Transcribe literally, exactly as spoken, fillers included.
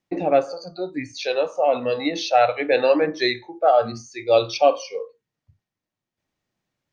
توسط دو زیستشناس آلمانی شرقی به نام جیکوب و آلیس سیگال چاپ شد.